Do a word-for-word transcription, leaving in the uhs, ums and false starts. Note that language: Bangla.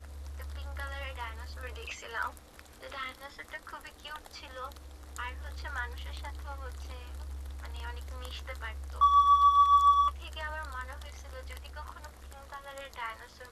পিঙ্ক কালারের ডাইনোসর দেখছিলাম, ডাইনোসরটা খুবই কিউট ছিল আর হচ্ছে মানুষের সাথে হচ্ছে মানে অনেক মিশতে পারতো। থেকে আমার মনে হয়েছিল যদি কখনো পিঙ্ক কালারের ডাইনোসর